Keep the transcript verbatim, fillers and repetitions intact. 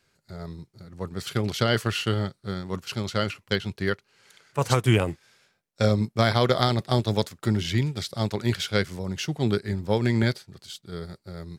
Um, er worden met verschillende cijfers, uh, uh, worden verschillende cijfers gepresenteerd. Wat houdt u aan? Um, wij houden aan het aantal wat we kunnen zien. Dat is het aantal ingeschreven woningzoekenden in Woningnet. Dat is de, um,